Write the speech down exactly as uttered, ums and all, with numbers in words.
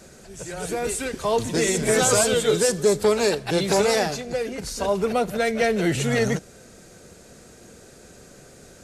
Güzel süre kaldı ki. Güzel süre detone. Detone yani. İçinden hiç saldırmak falan gelmiyor. Şuraya bir